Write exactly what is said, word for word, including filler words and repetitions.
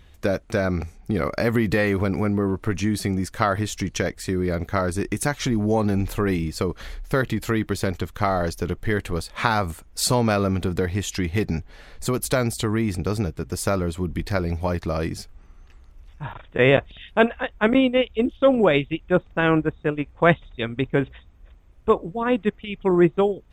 that um, you know, every day when, when we're producing these car history checks, Huey, on cars, it, it's actually one in three. So thirty-three percent of cars that appear to us have some element of their history hidden. So it stands to reason, doesn't it, that the sellers would be telling white lies? Oh, dear. And I, I mean, in some ways, it does sound a silly question because, but why do people resort